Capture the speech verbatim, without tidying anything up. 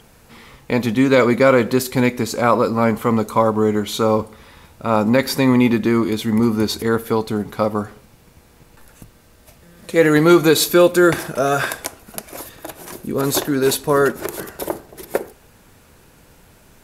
And to do that, we got to disconnect this outlet line from the carburetor. So uh, next thing we need to do is remove this air filter and cover. Okay, to remove this filter, uh, you unscrew this part.